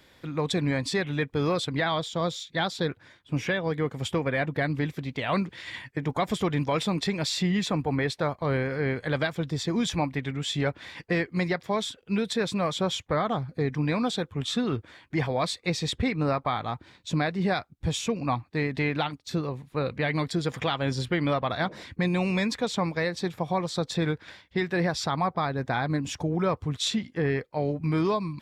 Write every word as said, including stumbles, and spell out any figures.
lov til at nuancere det lidt bedre, som jeg også, også jeg selv som socialrådgiver kan forstå, hvad det er, du gerne vil, fordi det er jo en, du kan godt forstå, at det er en voldsom ting at sige som borgmester, øh, eller i hvert fald det ser ud som om det er det, du siger. Øh, men jeg får også nødt til at, sådan, at så spørge dig, øh, du nævner selv politiet, vi har jo også S S P-medarbejdere, som er de her personer, det, det er lang tid, og vi har ikke nok tid til at forklare, hvad S S P-medarbejdere er, men nogle mennesker, som reelt set forholder sig til hele det her samarbejde, der er mellem skole og politi, øh, og møder